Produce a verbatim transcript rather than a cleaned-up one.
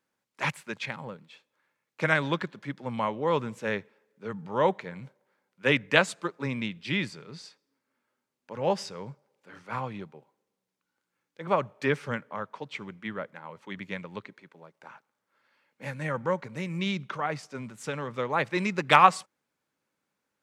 That's the challenge. Can I look at the people in my world and say, they're broken, they desperately need Jesus, but also they're valuable. Think of how different our culture would be right now if we began to look at people like that. Man, they are broken. They need Christ in the center of their life. They need the gospel.